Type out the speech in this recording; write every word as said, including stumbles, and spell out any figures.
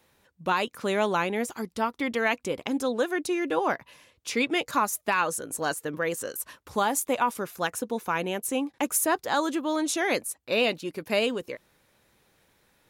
Byte clear aligners are doctor-directed and delivered to your door. Treatment costs thousands less than braces. Plus, they offer flexible financing, accept eligible insurance, and you can pay with your